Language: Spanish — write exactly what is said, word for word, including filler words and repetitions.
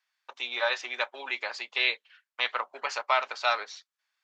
actividades y vida pública, así que me preocupa esa parte, ¿sabes?